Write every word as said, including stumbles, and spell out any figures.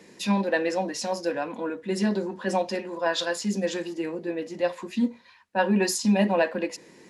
de la Maison des sciences de l'homme ont le plaisir de vous présenter l'ouvrage Racisme et jeux vidéo de Mehdi Derfoufi, paru le six mai dans la collection